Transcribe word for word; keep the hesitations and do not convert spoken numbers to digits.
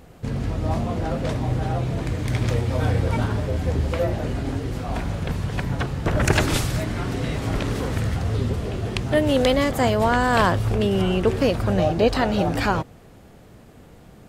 เรื่องนี้ไม่แน่ใจว่ามีลูกเพจคนไหนได้ทันเห็นข่าว